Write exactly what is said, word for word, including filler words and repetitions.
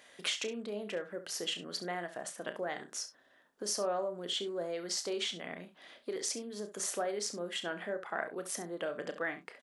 The extreme danger of her position was manifest at a glance. The soil on which she lay was stationary, yet it seemed as if the slightest motion on her part would send it over the brink.